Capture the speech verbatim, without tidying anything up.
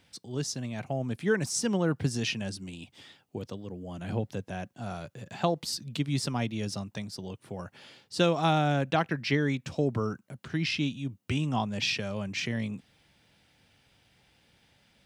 listening at home, if you're in a similar position as me with a little one, I hope that that uh, helps give you some ideas on things to look for. So, uh, Doctor Jerry Tolbert, appreciate you being on this show and sharing